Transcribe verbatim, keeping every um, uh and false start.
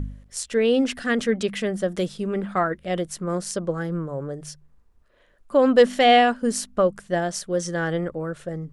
strange contradictions of the human heart at its most sublime moments. Combeferre, who spoke thus, was not an orphan.